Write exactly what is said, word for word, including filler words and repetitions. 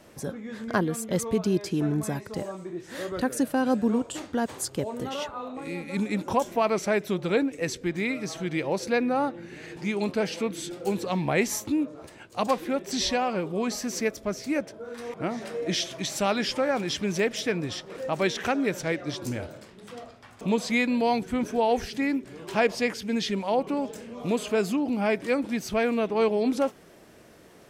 Alles S P D-Themen, sagt er. Taxifahrer Bulut bleibt skeptisch. In, Im Kopf war das halt so drin, S P D ist für die Ausländer, die unterstützt uns am meisten. Aber vierzig Jahre, wo ist es jetzt passiert? Ja, ich, ich zahle Steuern, ich bin selbstständig, aber ich kann jetzt halt nicht mehr. Muss jeden Morgen fünf Uhr aufstehen, halb sechs bin ich im Auto, muss versuchen halt irgendwie zweihundert Euro Umsatz.